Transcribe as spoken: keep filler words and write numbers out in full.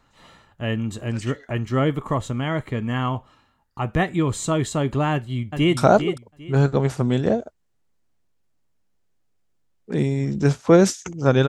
and and dr- and drove across America. Now, I bet you're so so glad you did. did, did. Viajé con mi familia y después salí